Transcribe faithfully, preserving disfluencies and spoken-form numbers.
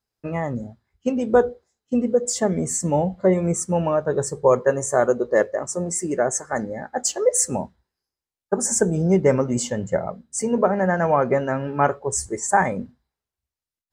nga niya, hindi ba't hindi ba't siya mismo, kayo mismo mga taga-suporta ni Sara Duterte ang sumisira sa kanya at siya mismo? Tapos sasabihin niyo demolition job. Sino ba ang nananawagan ng Marcos resign?